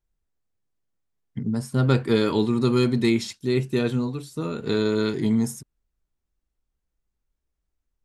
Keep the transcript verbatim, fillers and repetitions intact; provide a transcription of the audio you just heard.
Mesela bak, e, olur da böyle bir değişikliğe ihtiyacın olursa, e, Invincible